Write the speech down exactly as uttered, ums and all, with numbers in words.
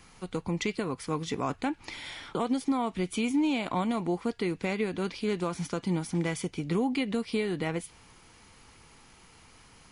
tokom čitavog svog života, odnosno preciznije one obuhvataju period od hiljadu osamsto osamdeset druge do hiljadu devetsto